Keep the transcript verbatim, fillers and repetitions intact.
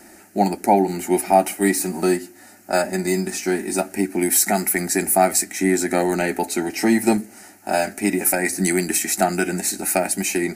one of the problems we've had recently uh, in the industry is that people who scanned things in five or six years ago were unable to retrieve them. Um, P D F A is the new industry standard, and this is the first machine